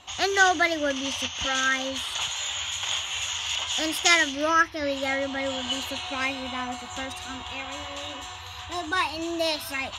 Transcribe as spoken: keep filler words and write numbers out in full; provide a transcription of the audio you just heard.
and nobody would be surprised. Instead of Rocket League, everybody would be surprised if that was the first time ever. But in this, like,